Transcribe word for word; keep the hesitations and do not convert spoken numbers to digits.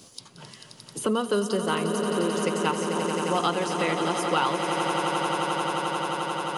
Some of those designs proved successful, while others fared less well.